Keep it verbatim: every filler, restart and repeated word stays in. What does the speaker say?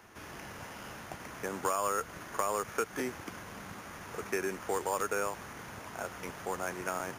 Again, Prowler, Prowler fifty, located in Fort Lauderdale, asking four ninety-nine.